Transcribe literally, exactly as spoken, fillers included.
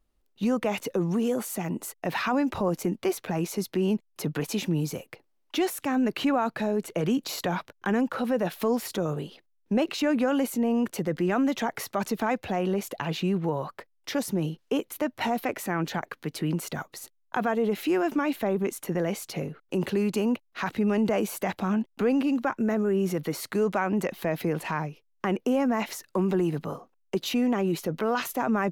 you'll get a real sense of how important this place has been to British music. Just scan the Q R codes at each stop and uncover the full story. Make sure you're listening to the Beyond the Track Spotify playlist as you walk. Trust me, it's the perfect soundtrack between stops. I've added a few of my favourites to the list too, including Happy Monday's Step On, bringing back memories of the school band at Fairfield High, and E M F's Unbelievable, a tune I used to blast out my